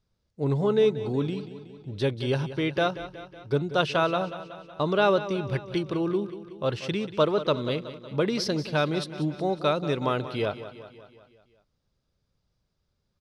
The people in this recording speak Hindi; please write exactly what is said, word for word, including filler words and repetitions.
उन्होंने गोली, जग्गियाहपेटा, गंताशाला, अमरावती भट्टीप्रोलु और श्री पर्वतम में बड़ी संख्या में स्तूपों का निर्माण किया।